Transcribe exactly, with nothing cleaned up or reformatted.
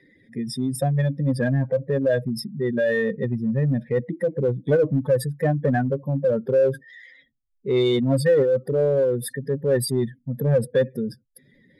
que sí están bien optimizadas en esa parte de la, efic- de la eficiencia energética, pero claro, como que a veces quedan penando como para otros, eh, no sé, otros, ¿qué te puedo decir? Otros aspectos.